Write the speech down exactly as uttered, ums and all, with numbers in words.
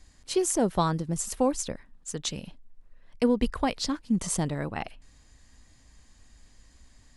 "She is so fond of Missus Forster," said she. "It will be quite shocking to send her away."